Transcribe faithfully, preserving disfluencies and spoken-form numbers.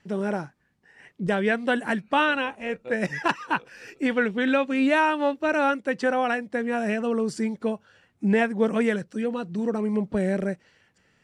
Entonces era, llaveando al, al pana, este, y por fin lo pillamos, pero antes choraba la gente mía de G W cinco Network. Oye, el estudio más duro ahora mismo en P R.